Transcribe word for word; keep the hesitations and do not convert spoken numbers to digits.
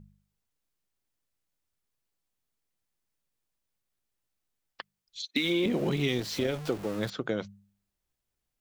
Sí, oye, es cierto con eso que